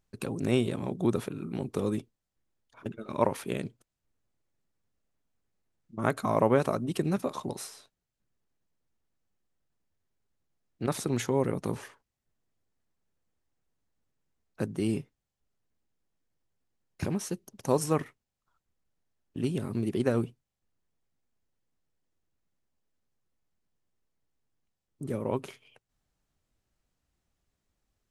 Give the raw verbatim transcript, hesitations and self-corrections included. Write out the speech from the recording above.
كونية موجودة في المنطقة دي. حاجة قرف يعني. معاك عربية تعديك النفق خلاص. نفس المشوار يعتبر. قد ايه؟ خمس ست بتهزر؟ ليه يا عم، دي بعيدة أوي. يا راجل.